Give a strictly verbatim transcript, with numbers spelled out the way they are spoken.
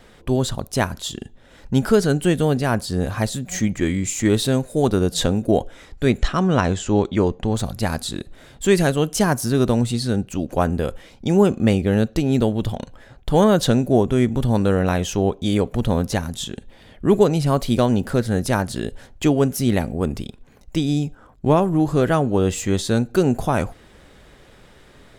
多少价值。你课程最终的价值还是取决于学生获得的成果对他们来说有多少价值，所以才说价值这个东西是很主观的，因为每个人的定义都不同，同样的成果对于不同的人来说也有不同的价值。如果你想要提高你课程的价值，就问自己两个问题。第一，我要如何让我的学生更快